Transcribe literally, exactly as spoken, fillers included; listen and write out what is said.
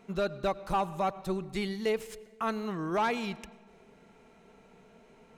The, the cover to the left and right.